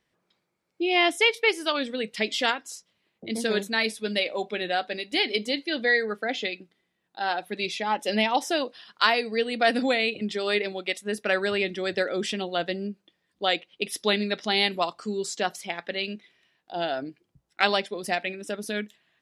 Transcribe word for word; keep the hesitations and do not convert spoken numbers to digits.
Yeah, Safe Space is always really tight shots, and mm-hmm. so it's nice when they open it up, and it did. It did feel very refreshing uh, for these shots, and they also, I really, by the way, enjoyed, and we'll get to this, but I really enjoyed their Ocean Eleven, like, explaining the plan while cool stuff's happening. Um, I liked what was happening in this episode.